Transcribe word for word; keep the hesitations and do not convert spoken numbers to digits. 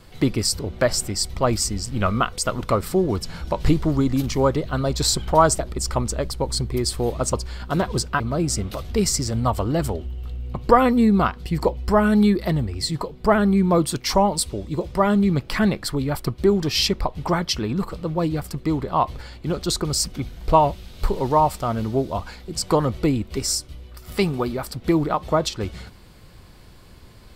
biggest or bestest places, you know, maps that would go forwards, but people really enjoyed it and they just surprised that it's come to Xbox and P S four as such, and that was amazing. But this is another level. A brand new map, you've got brand new enemies, you've got brand new modes of transport, you've got brand new mechanics where you have to build a ship up gradually. Look at the way you have to build it up. You're not just going to simply put a raft down in the water. It's going to be this thing where you have to build it up gradually.